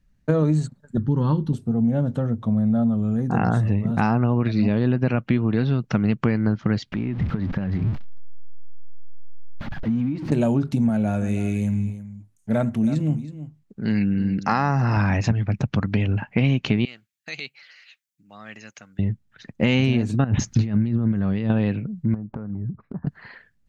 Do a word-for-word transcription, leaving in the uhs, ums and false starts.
Pero dices que es de puro autos, pero mira, me estás recomendando la ley de los Ah, sí. audaces. Ah, no, porque si ya ¿No? vi las de Rápido y Furioso, también se pueden dar for Speed y cositas así. ¿Y viste la última, la de mm, Gran Turismo? Mm, ah, esa me falta por verla. ¡Eh, qué bien! Vamos a ver esa también. ¡Ey, Ya es es- más! Ya mismo me la voy a ver. Un momento, amigo.